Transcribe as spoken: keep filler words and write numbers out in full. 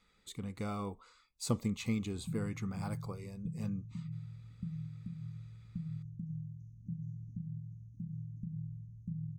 is going to go, something changes very dramatically. And, and